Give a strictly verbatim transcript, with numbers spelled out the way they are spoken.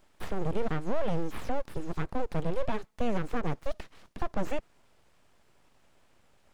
Fin du livre à vous, l'émission qui vous raconte les libertés informatiques proposées